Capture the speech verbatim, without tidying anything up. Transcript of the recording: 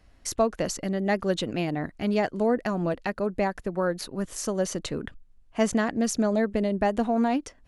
spoke this in a negligent manner, and yet Lord Elmwood echoed back the words with solicitude. "Has not Miss Milner been in bed the whole night?"